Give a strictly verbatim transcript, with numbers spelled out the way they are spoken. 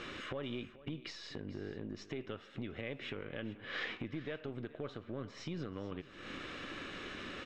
forty-eight peaks in the in the state of New Hampshire, and you did that over the course of one season only.